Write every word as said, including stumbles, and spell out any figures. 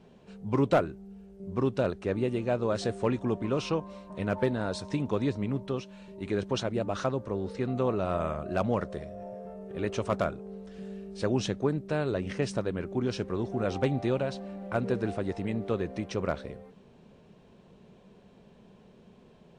Brutal, brutal, que había llegado a ese folículo piloso en apenas cinco o diez minutos y que después había bajado produciendo la, la muerte, el hecho fatal. Según se cuenta, la ingesta de mercurio se produjo unas veinte horas antes del fallecimiento de Tycho Brahe.